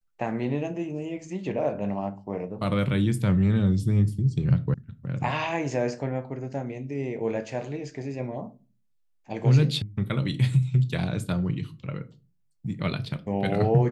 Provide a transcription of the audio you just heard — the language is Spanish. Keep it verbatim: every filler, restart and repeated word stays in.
También eran de Disney X D, yo la verdad no me acuerdo. Par de Reyes también era Disney X D, sí, me acuerdo, me acuerdo. Ah, ¿y sabes cuál me acuerdo también de Hola Charlie? ¿Es que se llamaba? ¿Algo Hola, así? Ch- nunca lo vi. Ya estaba muy viejo para ver. Di- Hola, Charlie, pero No,